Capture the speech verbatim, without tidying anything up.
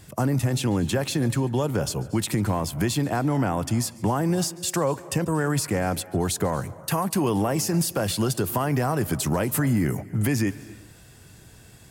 Unintentional injection into a blood vessel, which can cause vision abnormalities, blindness, stroke, temporary scabs, or scarring. Talk to a licensed specialist to find out if it's right for you. Visit